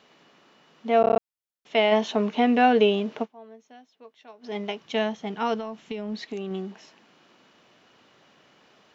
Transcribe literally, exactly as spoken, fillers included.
There were fairs from Campbell Lane performances, workshops and lectures and outdoor film screenings.